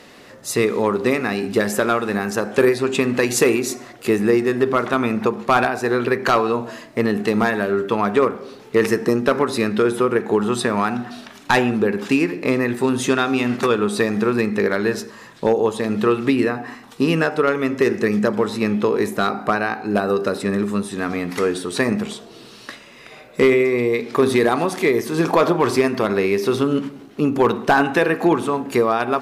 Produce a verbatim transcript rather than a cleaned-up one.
se ordena y ya está la ordenanza trescientos ochenta y seis, que es ley del departamento para hacer el recaudo en el tema del adulto mayor. El setenta por ciento de estos recursos se van a invertir en el funcionamiento de los centros de integrales o, o centros vida, y naturalmente el treinta por ciento está para la dotación y el funcionamiento de estos centros. Eh, consideramos que esto es el cuatro por ciento, Arley. Esto es un importante recurso que va a dar la